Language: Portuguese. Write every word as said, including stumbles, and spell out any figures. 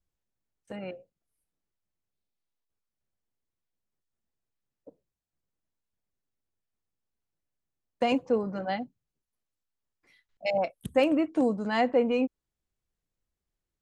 Sei. Tem tudo, né? Tem de tudo, né? Tem de